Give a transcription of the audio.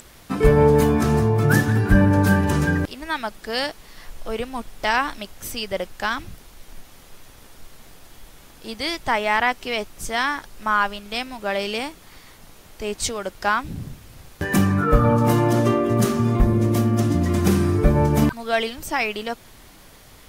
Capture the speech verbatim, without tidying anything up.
ഇനി നമുക്ക് ഒരു മുട്ട മിക്സ് ചെയ്തെടുക്കാം. ഇത് തയ്യാറാക്കി വെച്ച മാവിൻ്റെ മുകളിൽ തേച്ച് കൊടുക്കാം. മുകളിലും സൈഡിലും